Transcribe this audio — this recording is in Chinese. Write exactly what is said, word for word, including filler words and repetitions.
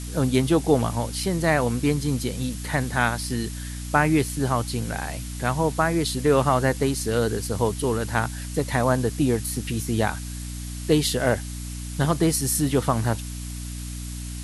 嗯研究过嘛，吼，现在我们边境检疫看它是八月四号进来，然后八月十六号在 day 十二的时候做了它在台湾的第二次 P C R， day 十二，然后 day 十四就放它